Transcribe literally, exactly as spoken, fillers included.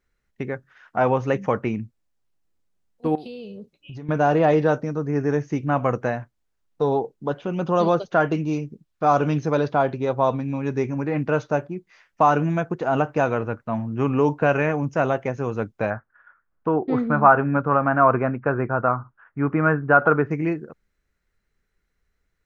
ठीक है। I was like fourteen. तो ओके। जिम्मेदारी आई जाती है तो धीरे धीरे सीखना पड़ता है। तो बचपन में थोड़ा बहुत बिल्कुल। स्टार्टिंग की, फार्मिंग से पहले स्टार्ट किया। फार्मिंग में मुझे देखे मुझे इंटरेस्ट था कि फार्मिंग में कुछ अलग क्या कर सकता हूँ, जो लोग कर रहे हैं उनसे अलग कैसे हो सकता है। तो हम्म उसमें हम्म। फार्मिंग में थोड़ा मैंने ऑर्गेनिक का देखा था। यूपी में ज्यादातर बेसिकली